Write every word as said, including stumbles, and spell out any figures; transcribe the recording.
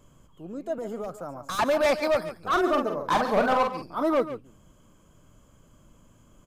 তুমি তো বেশি বকছ আমার। আমি বেশি বকি? আমি কোন তো? আমি ঘন বকি? আমি বকি?